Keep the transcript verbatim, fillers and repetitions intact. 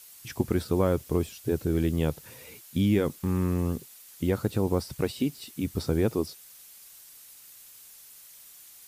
присылают, просят, что этого или нет. И м- я хотел вас спросить и посоветоваться.